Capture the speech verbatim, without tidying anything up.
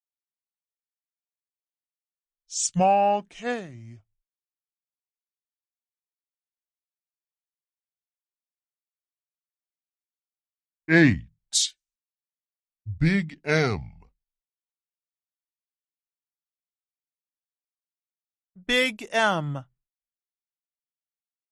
Small K. Eight. Big M. Big M.